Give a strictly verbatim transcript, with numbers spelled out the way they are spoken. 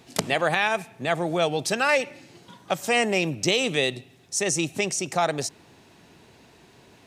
Never have, never will. Well, tonight, a fan named David says he thinks he caught a mistake.